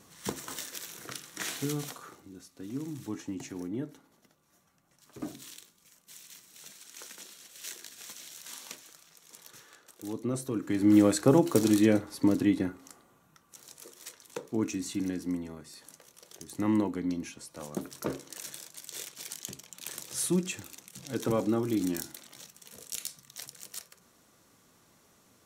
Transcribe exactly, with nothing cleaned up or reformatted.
Так, достаем. Больше ничего нет. Вот настолько изменилась коробка, друзья. Смотрите. Очень сильно изменилась. То есть намного меньше стало. Суть этого обновления.